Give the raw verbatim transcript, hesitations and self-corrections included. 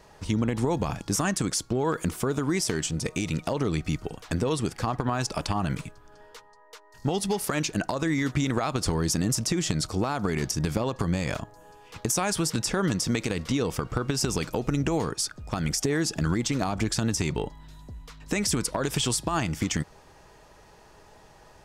humanoid robot designed to explore and further research into aiding elderly people and those with compromised autonomy. Multiple French and other European laboratories and institutions collaborated to develop Romeo. Its size was determined to make it ideal for purposes like opening doors, climbing stairs, and reaching objects on a table. Thanks to its artificial spine featuring